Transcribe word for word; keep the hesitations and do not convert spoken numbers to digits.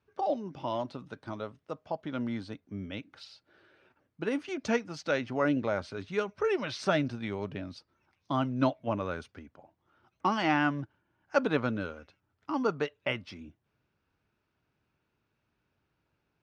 important part of the kind of the popular music mix. But if you take the stage wearing glasses, you're pretty much saying to the audience, I'm not one of those people. I am a bit of a nerd. I'm a bit edgy.